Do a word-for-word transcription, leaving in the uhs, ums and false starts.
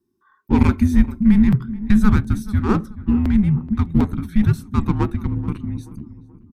El requisit mínim és haver gestionat un mínim de quatre fires de temàtica modernista.